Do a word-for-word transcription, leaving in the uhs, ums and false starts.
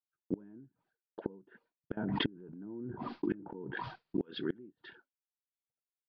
when, quote, Back to the Known, end quote, was released.